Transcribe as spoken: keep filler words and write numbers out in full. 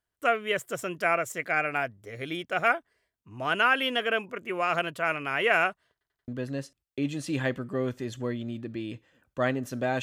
अस्तव्यस्तसञ्चारस्य कारणात् देहलीतः मनालीनगरं प्रति वाहनचालनाय business agency hypergrowth is where you need to be. Brian and Sebastian